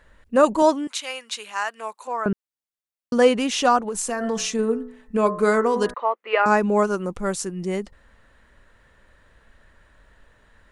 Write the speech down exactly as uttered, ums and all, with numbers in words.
No golden chain she had, nor coronet, lady shod with sandal shoon, nor girdle that caught the eye more than the person did.